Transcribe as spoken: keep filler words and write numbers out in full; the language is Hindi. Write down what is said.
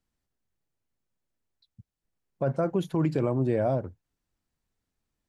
पता कुछ थोड़ी चला मुझे यार।